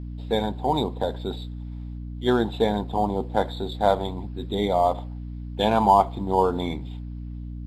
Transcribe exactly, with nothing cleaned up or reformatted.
San Antonio, Texas. Here in San Antonio, Texas, having the day off. Then I'm off to New Orleans.